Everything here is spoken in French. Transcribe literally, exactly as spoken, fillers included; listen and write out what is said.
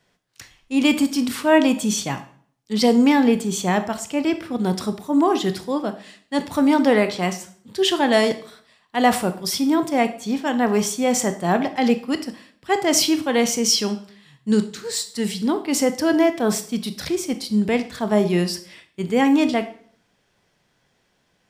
Il était une fois Laetitia. J'admire Laetitia parce qu'elle est pour notre promo, je trouve, notre première de la classe. Toujours à l'heure, à la fois conciliante et active, la voici à sa table, à l'écoute, prête à suivre la session. Nous tous devinons que cette honnête institutrice est une belle travailleuse. Les derniers de la